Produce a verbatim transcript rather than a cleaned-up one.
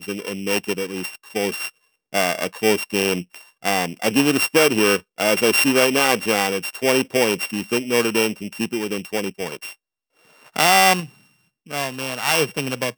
and, and make it at least close, uh, a close game. Um, I'll give you the spread here. As I see right now, John, it's twenty points. Do you think Notre Dame can keep it within twenty points? Um, oh, man, I was thinking about